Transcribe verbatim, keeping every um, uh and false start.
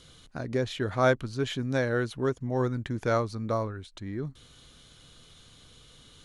I guess your high position there is worth more than two thousand dollars to you.